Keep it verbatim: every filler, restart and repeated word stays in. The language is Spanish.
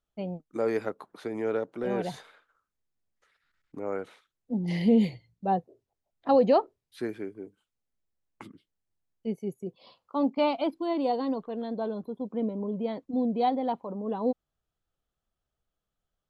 La vieja co- señora, Señora. pues, a ver, Vas. ¿Ah, voy yo? sí, sí, sí. Sí, sí, sí. ¿Con qué escudería ganó Fernando Alonso su primer mundial, mundial de la Fórmula Uno?